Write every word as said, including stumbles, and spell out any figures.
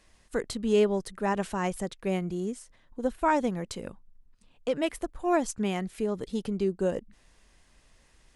for it to be able to gratify such grandees with a farthing or two. It makes the poorest man feel that he can do good.